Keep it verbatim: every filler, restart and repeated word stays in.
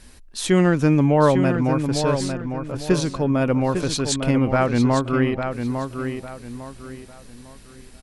Sooner than the moral Sooner metamorphosis, the moral metamorphosis, a physical metamorphosis, a physical came metamorphosis about in Marguerite.